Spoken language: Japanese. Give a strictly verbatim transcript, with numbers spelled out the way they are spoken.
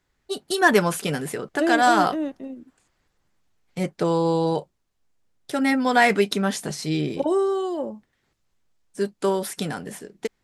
い、今でも好きなんですよ。だうんうんから、うんうん。えっと、去年もライブ行きましたし、おー。ずっと好きなんです。